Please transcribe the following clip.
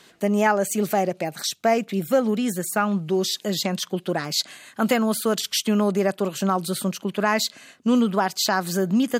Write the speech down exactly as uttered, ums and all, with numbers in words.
Daniela Silveira pede respeito e valorização dos agentes culturais. Antena Açores questionou o diretor regional dos Assuntos Culturais. Nuno Duarte Chaves admite a